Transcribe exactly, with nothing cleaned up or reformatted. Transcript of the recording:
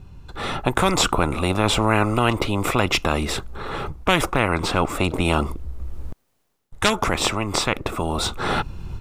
and consequently there's around nineteen fledge days. Both parents help feed the young. Goldcrests are insectivores,